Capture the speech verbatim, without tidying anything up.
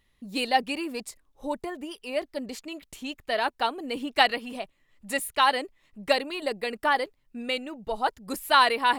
ਯੇਲਾਗਿਰੀ ਵਿੱਚ ਹੋਟਲ ਦੀ air conditioning ਠੀਕ ਤਰ੍ਹਾਂ ਕੰਮ ਨਹੀਂ ਕਰ ਰਹੀ ਹੈ, ਜਿਸ ਕਾਰਨ ਗਰਮੀ ਲੱਗਣ ਕਾਰਨ ਮੈਨੂੰ ਬਹੁਤ ਗੁੱਸਾ ਆ ਰਿਹਾ ਹੈ।